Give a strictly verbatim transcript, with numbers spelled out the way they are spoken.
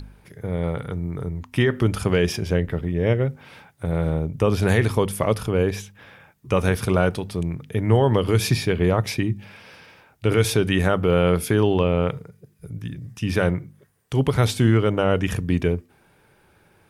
uh, een, een keerpunt geweest in zijn carrière. Uh, dat is een hele grote fout geweest. Dat heeft geleid tot een enorme Russische reactie. De Russen die hebben veel, uh, die, die zijn troepen gaan sturen naar die gebieden.